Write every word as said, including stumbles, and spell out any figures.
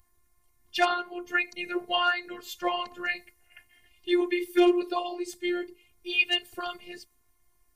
John will drink neither wine nor strong drink. He will be filled with the Holy Spirit even from his